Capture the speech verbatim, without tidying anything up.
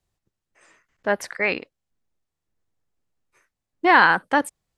That's great. Yeah, that's